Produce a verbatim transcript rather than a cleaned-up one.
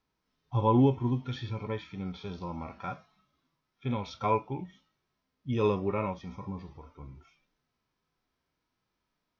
Avalua productes i serveis financers del mercat, fent els càlculs i elaborant els informes oportuns.